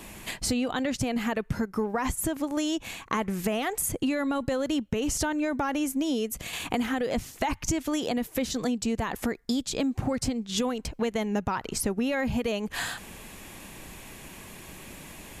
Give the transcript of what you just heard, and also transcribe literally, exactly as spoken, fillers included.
So you understand how to progressively advance your mobility based on your body's needs and how to effectively and efficiently do that for each important joint within the body. So we are hitting